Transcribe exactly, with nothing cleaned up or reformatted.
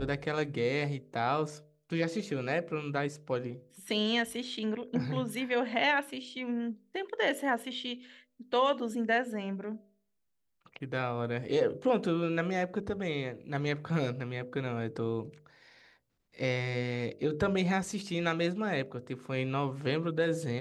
toda aquela guerra e tal. Tu já assistiu, né? Pra não dar spoiler. Sim, assisti. Inclu- Inclusive, eu reassisti um tempo desse, reassisti todos em dezembro. Que da hora. E, pronto, na minha época também. Na minha época, na minha época não, eu tô. É, eu também reassisti na mesma época, tipo, foi em novembro, dezembro.